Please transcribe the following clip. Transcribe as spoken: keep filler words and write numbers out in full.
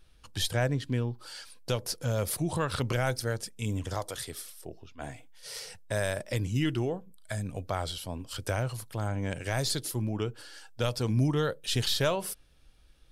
bestrijdingsmiddel dat uh, vroeger gebruikt werd in rattengif, volgens mij. Uh, en hierdoor, en op basis van getuigenverklaringen, rijst het vermoeden dat de moeder zichzelf